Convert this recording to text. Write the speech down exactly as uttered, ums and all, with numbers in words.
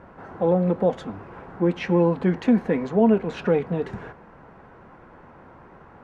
along the bottom, which will do two things. One, it'll straighten it,